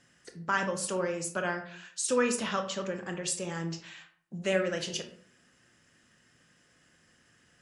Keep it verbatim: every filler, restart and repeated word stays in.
Bible stories, but are stories to help children understand their relationship